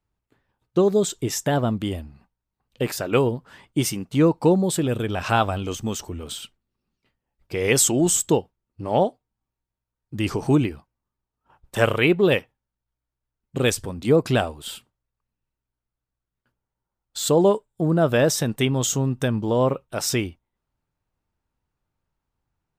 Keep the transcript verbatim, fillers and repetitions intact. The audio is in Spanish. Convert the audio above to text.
Todos estaban bien. Exhaló y sintió cómo se le relajaban los músculos. ¡Qué susto! ¿No?, dijo Julio. ¡Terrible!, respondió Klaus. Solo una vez sentimos un temblor así.